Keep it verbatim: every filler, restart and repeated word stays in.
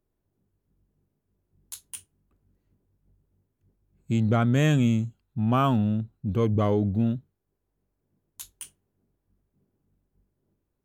Ìgbà mẹ́rin márùn-ún dọ́gba ogún.